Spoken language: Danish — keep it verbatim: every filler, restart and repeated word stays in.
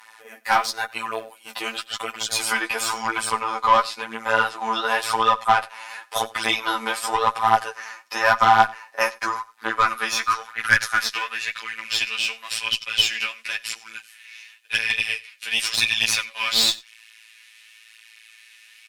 Carlsen er biolog i dyrenes beskyttelse. Selvfølgelig kan fuglene få noget godt, nemlig mad ud af et foderbræt. Problemet med foderbrættet, det er bare, at du løber en risiko, en ret, ret stor risiko i nogle situationer for at sprede sygdomme blandt fuglene. Øh, fordi fuldstændig ligesom os,